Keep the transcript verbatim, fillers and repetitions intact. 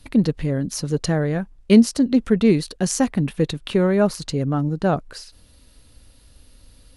second appearance of the terrier instantly produced a second fit of curiosity among the ducks.